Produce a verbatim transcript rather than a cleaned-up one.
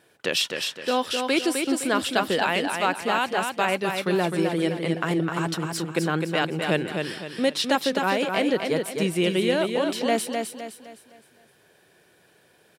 Doch spätestens nach Staffel eins war klar, dass beide Thriller-Serien in einem Atemzug genannt werden können. Mit Staffel drei endet jetzt die Serie und lässt